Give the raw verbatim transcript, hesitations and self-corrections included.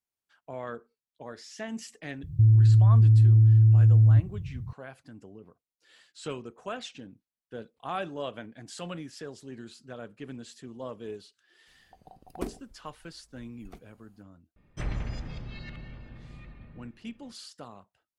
are, are sensed and responded to by the language you craft and deliver. So the question that I love, and, and so many sales leaders that I've given this to love, is, what's the toughest thing you've ever done? When people stop